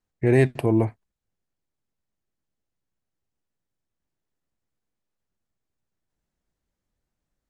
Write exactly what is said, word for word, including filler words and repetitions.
يا ريت والله.